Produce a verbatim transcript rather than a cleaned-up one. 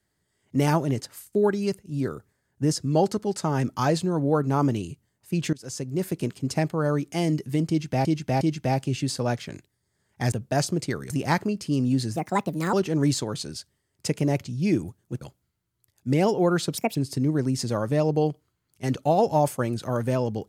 Now in its fortieth year, this multiple-time Eisner Award nominee features a significant contemporary and vintage back, back, back issue selection. As the best material, the Acme team uses their collective knowledge and resources to connect you with them. Mail order subscriptions to new releases are available, and all offerings are available